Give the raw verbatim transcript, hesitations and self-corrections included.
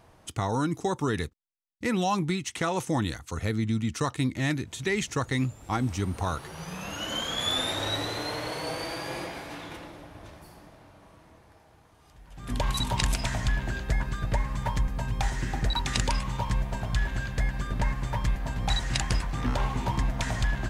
Power Incorporated. In Long Beach, California, for Heavy Duty Trucking and Today's Trucking, I'm Jim Park.